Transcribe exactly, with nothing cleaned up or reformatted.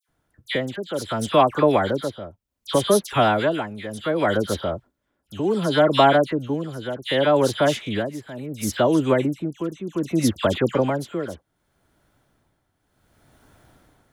त्यांच्या खर्चांचो आंकडो वाडत आसा, तसोच थळाव्या लांग्यांचोय वाडत आसा. दोन हजार बारा ते दोन हजार तेरा वर्सा शिंया दिसांनी दिसा उजवाडीं तीं परतीं परतीं दिसपाचें प्रमाण चड आसा.